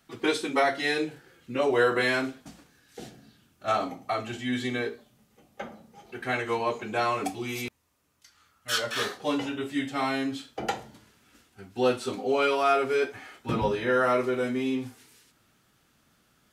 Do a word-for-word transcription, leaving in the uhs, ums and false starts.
the piston back in, no wear band. Um, I'm just using it to kind of go up and down and bleed. All right, after I've plunged it a few times, I've bled some oil out of it, bled all the air out of it, I mean.